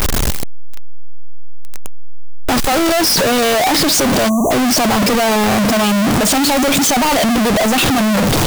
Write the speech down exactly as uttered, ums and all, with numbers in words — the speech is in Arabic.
هخلص آه اخر ستة اول سبعة كده تمام، بس انا مش عايزة اخر سبعة لان بيبقى زحمة موت.